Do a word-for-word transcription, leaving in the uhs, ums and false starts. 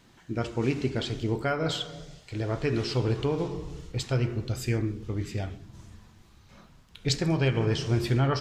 das políticas equivocadas que leva tendo, sobre todo, esta Diputación Provincial. Este modelo de subvencionar os